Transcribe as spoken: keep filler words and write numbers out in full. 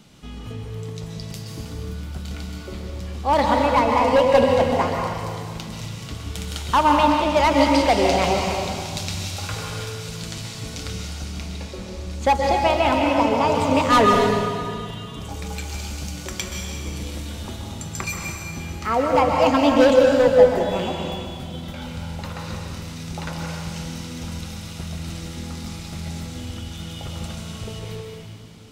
और हमने डाला ये कड़ी पत्ता। अब हमें इससे जरा मिक्स कर लेना है। सबसे पहले हमने डाला इसमें आलू। आलू डाल के हमें गैस स्लो कर देना है।